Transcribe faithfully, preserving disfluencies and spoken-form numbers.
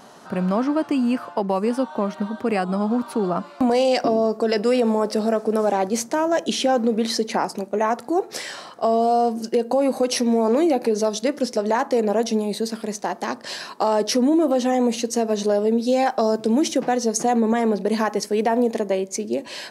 Примножувати їх – обов'язок кожного порядного гуцула. Ми о, колядуємо цього року «Нова радість стала» і ще одну більш сучасну колядку, о, якою хочемо, ну, як і завжди, прославляти народження Ісуса Христа. Так? О, чому ми вважаємо, що це важливим є? О, тому що, перш за все, ми маємо зберігати свої давні традиції,